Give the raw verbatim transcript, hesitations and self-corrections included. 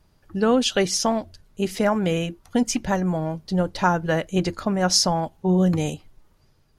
Loge récente et fermée principalement de notables et de commerçants rouennais.